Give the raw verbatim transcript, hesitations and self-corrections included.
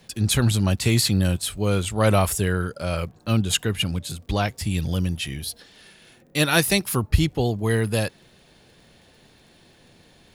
in terms of my tasting notes was right off their uh, own description, which is black tea and lemon juice. And I think for people where that